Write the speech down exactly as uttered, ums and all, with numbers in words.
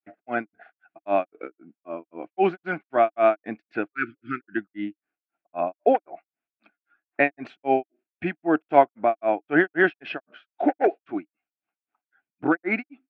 When uh, uh, uh, frozen and fried into five hundred degree uh, oil. And so people were talking about. So here, here's the Sharp's quote tweet: Brady